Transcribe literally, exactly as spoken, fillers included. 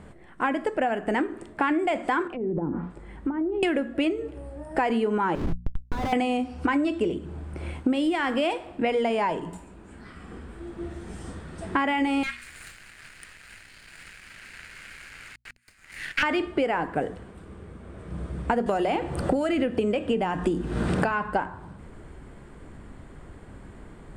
അടുത്ത പ്രവർത്തനം കണ്ടെത്താം എഴുതാം. മഞ്ഞയുടുപ്പിൻ കരിയുമായി. ആരാണ്? മഞ്ഞക്കിളി. മെയ്യാകെ വെള്ളയായി. ആരാണ്? അരിപ്പിറാക്കൾ. അതുപോലെ കൂരിരുട്ടിൻ്റെ കിടാത്തി കാക്ക.